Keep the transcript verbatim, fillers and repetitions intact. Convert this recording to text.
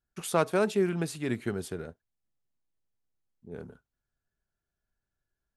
buçuk saat falan çevrilmesi gerekiyor mesela. Yani.